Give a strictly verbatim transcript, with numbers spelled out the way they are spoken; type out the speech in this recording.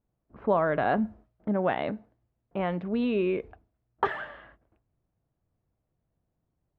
Florida in a way. And we